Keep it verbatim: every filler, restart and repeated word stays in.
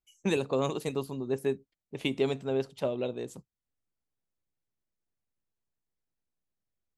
Del Escuadrón doscientos uno, de este, definitivamente no había escuchado hablar de eso.